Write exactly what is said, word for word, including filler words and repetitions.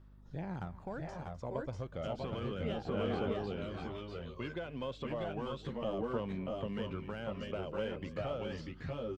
Yeah. Court? Yeah. It's all Court? about the hookup. Absolutely. Yeah. Absolutely. Absolutely. Yeah. Absolutely. We've gotten most of We've our work, most of our work from, uh, from major brands from major that, brands way because, that way because